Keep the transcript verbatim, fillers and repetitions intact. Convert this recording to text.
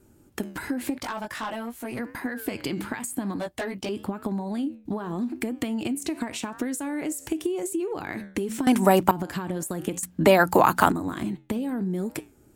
The perfect avocado for your perfect impress them on the third date guacamole? Well, good thing Instacart shoppers are as picky as you are. They find ripe avocados like it's their guac on the line. They are milk